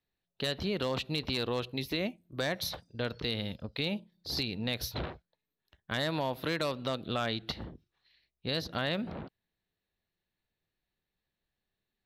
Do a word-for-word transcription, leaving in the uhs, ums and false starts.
क्या थी? रोशनी थी। रोशनी से बैट्स डरते हैं। Okay, C next, I am afraid of the light. Yes, I am